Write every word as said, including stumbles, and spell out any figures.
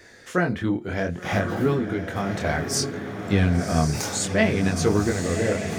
friend who had had really good contacts in um, Spain, and so we're going to go there.